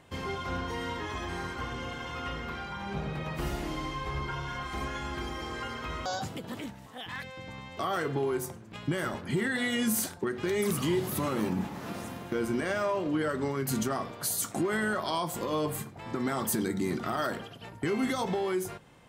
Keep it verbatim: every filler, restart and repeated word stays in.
All right, boys. Now, here is where things get fun. Because now we are going to drop square off of the mountain again. All right, here we go, boys.